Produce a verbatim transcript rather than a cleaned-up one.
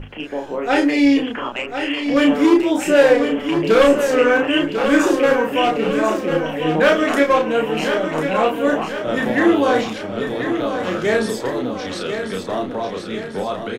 people who are I mean, is coming. I mean, when people say, don't surrender, this is what we're fucking talking about. Never give up, never surrender. Now, if you're like, if you're like, against, against, because non-prophecy brought big